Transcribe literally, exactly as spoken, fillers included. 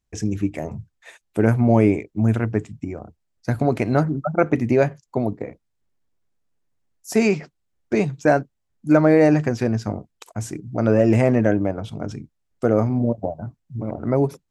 qué significan, pero es muy, muy repetitiva. O sea, es como que no, no es repetitiva, es como que sí, sí, o sea, la mayoría de las canciones son así. Bueno, del género al menos son así, pero es muy buena, muy buena, me gusta.